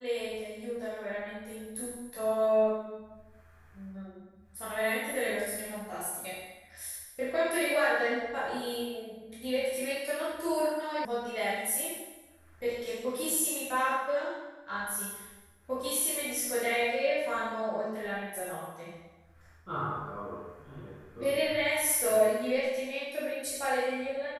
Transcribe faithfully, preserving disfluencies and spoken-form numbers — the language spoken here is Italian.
Ti aiutano veramente in tutto. Mm, Sono veramente delle persone fantastiche. Per quanto riguarda il, pa- i- il divertimento notturno, un po' diversi, perché pochissimi pub, anzi, pochissime discoteche fanno oltre la mezzanotte. Ah, cavolo. Eh, Per così. il resto, il divertimento principale degli irlandesi